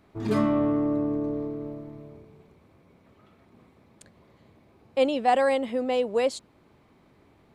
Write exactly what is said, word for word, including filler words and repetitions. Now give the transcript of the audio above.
Any veteran who may wish